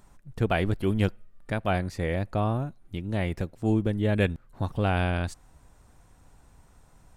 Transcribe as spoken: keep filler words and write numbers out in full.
Thứ Bảy và Chủ nhật các bạn sẽ có những ngày thật vui bên gia đình, hoặc là